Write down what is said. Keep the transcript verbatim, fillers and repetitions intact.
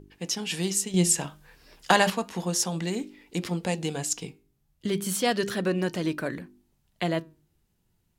Et tiens, je vais essayer ça. À la fois pour ressembler et pour ne pas être démasquée. Laetitia a de très bonnes notes à l'école. Elle a